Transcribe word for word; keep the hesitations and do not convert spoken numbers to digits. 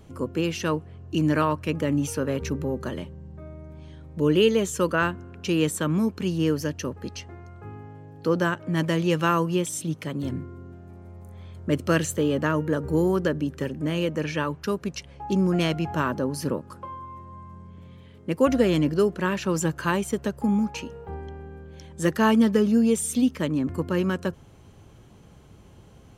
ko pešal in roke ga niso več ubogale. Bolele so ga, če je samo prijel za čopič. Toda nadaljeval je s slikanjem. Med prste je dal blago, da bi trdneje držal čopič in mu ne bi padal z rok. Nekoč ga je nekdo vprašal, zakaj se tako muči. Zakaj nadaljuje s slikanjem, ko pa ima tako